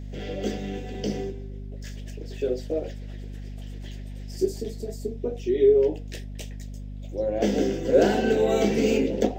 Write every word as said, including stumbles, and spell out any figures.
Chill's fine. Super chill. Wherever I know I'll be.